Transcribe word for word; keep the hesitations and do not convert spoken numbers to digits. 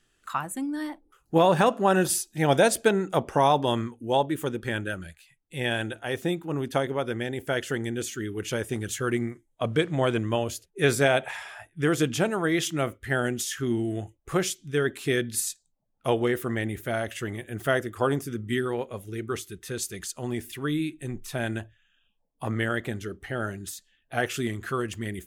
causing that? Well, help wanted, you know, that's been a problem well before the pandemic. And I think when we talk about the manufacturing industry, which I think is hurting a bit more than most, is that there's a generation of parents who push their kids away from manufacturing. In fact, according to the Bureau of Labor Statistics, only three in ten Americans or parents actually encourage manufacturing.